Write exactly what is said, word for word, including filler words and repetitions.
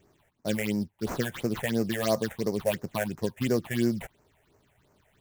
I mean, the search for the Samuel B. Roberts, what it was like to find the torpedo tubes.